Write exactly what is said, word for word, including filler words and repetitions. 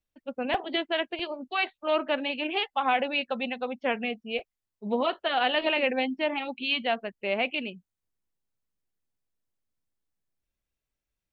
पसंद है। मुझे ऐसा लगता है कि उनको एक्सप्लोर करने के लिए पहाड़ भी कभी ना कभी चढ़ने चाहिए। बहुत अलग अलग एडवेंचर है वो किए जा सकते हैं, है कि नहीं।